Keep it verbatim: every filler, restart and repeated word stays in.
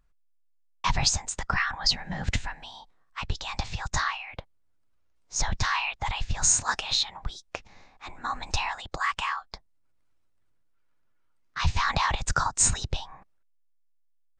Ever since the crown was removed from me, I began to feel tired. So tired that I feel sluggish and weak, and momentarily black out. I found out it's called sleeping.